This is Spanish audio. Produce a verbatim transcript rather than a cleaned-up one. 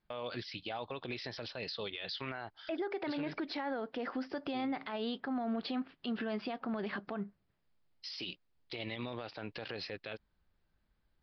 el sillao, creo que le dicen salsa de soya. Es una... Es lo que también he un... escuchado, que justo tienen ahí como mucha inf- influencia como de Japón. Sí, tenemos bastantes recetas